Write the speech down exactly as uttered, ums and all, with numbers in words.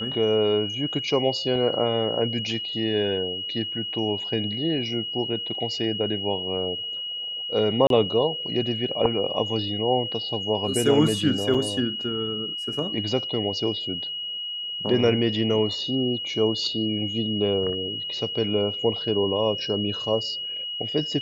Oui. Euh, vu que tu as mentionné un, un budget qui est, qui est plutôt friendly, je pourrais te conseiller d'aller voir euh, euh, Malaga. Il y a des villes al- avoisinantes, à savoir Ben C'est Al au sud, Medina. c'est au sud, euh, c'est ça? Exactement, c'est au sud. Ben Al Ah, Medina aussi. Tu as aussi une ville euh, qui s'appelle euh, Fuengirola. Tu as Mijas. En fait, c'est